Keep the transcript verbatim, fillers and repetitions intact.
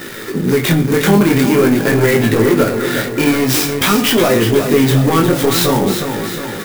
The, com- the comedy that you and, and Randy deliver is punctuated with these wonderful songs